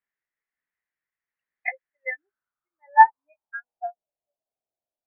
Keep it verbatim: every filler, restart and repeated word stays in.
Esi le nuɖusi me la nye aŋgbaɖiɖi.